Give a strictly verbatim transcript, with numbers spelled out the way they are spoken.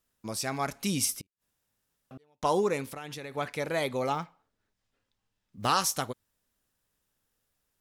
Ma siamo artisti. Abbiamo paura di infrangere qualche regola? Basta.